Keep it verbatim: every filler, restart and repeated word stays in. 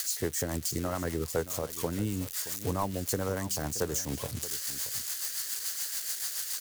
سابسکریپشن که اینا هم اگه بخوای کات کنی اونا هم ممکنه برن کنسلشون کنی.